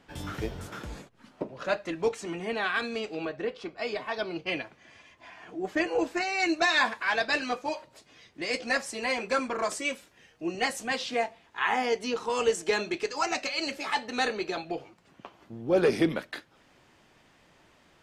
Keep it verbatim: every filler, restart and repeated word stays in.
اوكي. وخدت البوكس من هنا يا عمي وما دريتش باي حاجه من هنا. وفين وفين بقى على بال ما فقت لقيت نفسي نايم جنب الرصيف والناس ماشيه عادي خالص جنبي كده، ولا كأن في حد مرمي جنبهم. ولا يهمك،